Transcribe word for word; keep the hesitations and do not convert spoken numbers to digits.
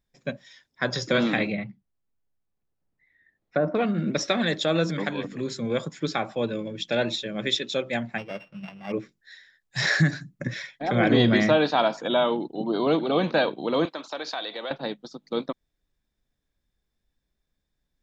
محدش استفاد حاجه امم يعني. فطبعا بس طبعا الاتش ار لازم برافو يحلل والله. فلوس وياخد فلوس على الفاضي وما بيشتغلش، ما فيش اتش ار بيعمل حاجه اصلا معروف. يعني بي- كمعلومه يعني. بيسرش على اسئله و- و- ولو انت ولو انت مسرش على الاجابات هيتبسط، لو انت